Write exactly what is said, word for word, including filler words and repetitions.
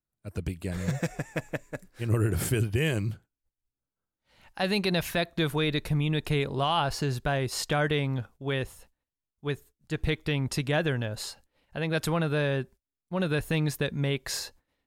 at the beginning in order to fit it in. I think an effective way to communicate loss is by starting with with depicting togetherness. I think that's one of the one of the things that makes